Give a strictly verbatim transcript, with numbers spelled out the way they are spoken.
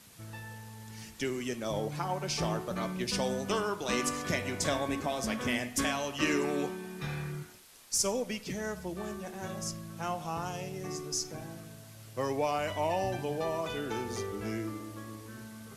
Do you know how to sharpen up your shoulder blades? Can you tell me, cause I can't tell you? So be careful when you ask, how high is the sky? Or why all the water is blue?